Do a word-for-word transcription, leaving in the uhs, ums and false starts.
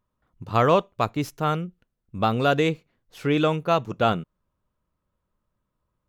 Bharat, Pakistan, Bangladesh, Sri Lanka, Bhutan